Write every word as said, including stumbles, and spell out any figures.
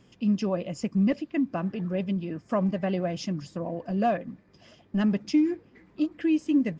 enjoy a significant bump in revenue from the valuations role alone. Number two, increasing the